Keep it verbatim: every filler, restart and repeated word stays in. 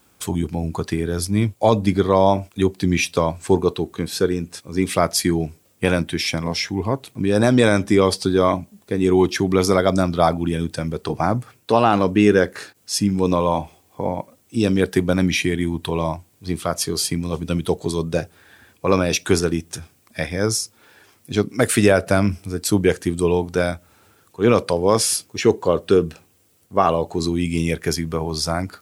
fogjuk magunkat érezni. Addigra egy optimista forgatókönyv szerint az infláció jelentősen lassulhat, ami nem jelenti azt, hogy a kenyér olcsóbb lesz, de legalább nem drágul ilyen ütembe tovább. Talán a bérek színvonala, ha ilyen mértékben nem is éri utol az inflációs színvonal, mint amit okozott, de valamelyes közelít ehhez. És ott megfigyeltem, ez egy szubjektív dolog, de akkor jön a tavasz, akkor sokkal több vállalkozó igény érkezik be hozzánk,